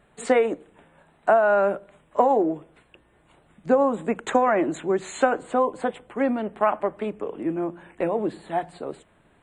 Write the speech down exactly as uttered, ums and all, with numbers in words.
say, uh, oh, those Victorians were so, so, such prim and proper people, you know. They always sat so